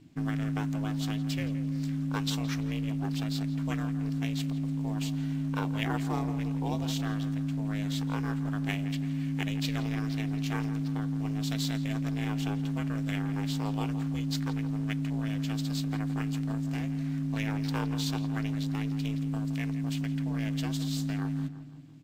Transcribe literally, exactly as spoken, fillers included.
I write about the website too, on social media websites like Twitter and Facebook, of course. Uh, we are following all the stars of Victorious on our Twitter page at A T W Entertainment. Jonathan Clark won, as I said the other day, I was on Twitter there, and I saw a lot of tweets coming from Victoria Justice about her friend's birthday. Leon Thomas celebrating his nineteenth birthday, and of course Victoria Justice there.